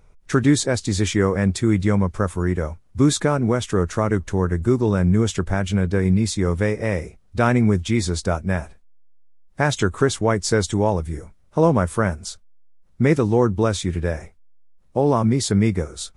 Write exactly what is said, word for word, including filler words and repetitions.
Traduce este sitio en tu idioma preferido. Busca nuestro traductor de Google en nuestra página de inicio v a dining with jesus dot net. Pastor Chris White says to all of you, hello my friends. May the Lord bless you today. Hola mis amigos.